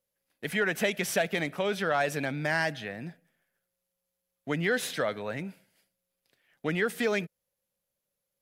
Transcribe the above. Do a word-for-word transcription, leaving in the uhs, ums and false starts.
If you were to take a second and close your eyes and imagine when you're struggling, when you're feeling